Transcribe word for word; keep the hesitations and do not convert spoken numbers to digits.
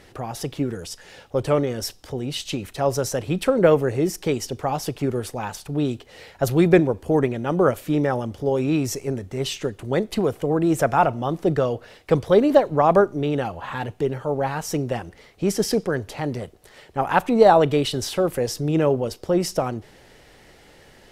Prosecutors. Latonia's police chief tells us that he turned over his case to prosecutors last week. As we've been reporting, a number of female employees in the district went to authorities about a month ago complaining that Robert Mino had been harassing them. He's the superintendent. Now, after the allegations surfaced, Mino was placed on